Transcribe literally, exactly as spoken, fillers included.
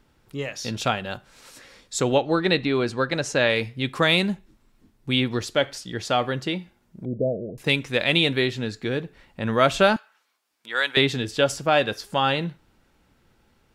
Yes. In China. So what we're going to do is we're going to say, Ukraine, we respect your sovereignty. We don't think that any invasion is good. And Russia, your invasion is justified. That's fine.